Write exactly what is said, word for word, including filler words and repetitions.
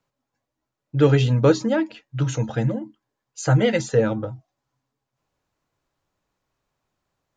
D'origine bosniaque, d'où son prénom, sa mère est serbe.